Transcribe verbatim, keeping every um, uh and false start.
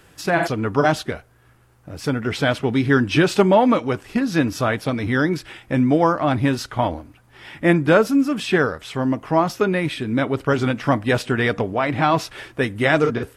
Sasse of Nebraska. Uh, Senator Sasse will be here in just a moment with his insights on the hearings and more on his column. And dozens of sheriffs from across the nation met with President Trump yesterday at the White House. They gathered to